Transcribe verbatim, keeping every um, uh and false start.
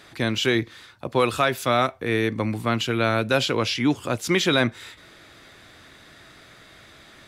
כאנשי הפועל חיפה, במובן של הדשא או השיוך העצמי שלהם.